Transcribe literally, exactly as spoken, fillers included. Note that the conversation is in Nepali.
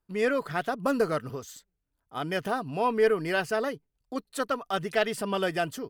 मेरो खाता बन्द गर्नुहोस्, अन्यथा म मेरो निराशालाई उच्चतम अधिकारीसम्म लैजान्छु।